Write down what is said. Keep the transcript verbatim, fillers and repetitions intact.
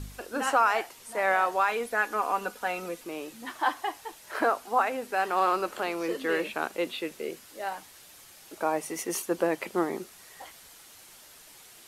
The not site, yet, Sarah, why is that not on the plane with me? Why is that not on the plane with Jerusha? It should be. Yeah. Guys, this is the Birkin room.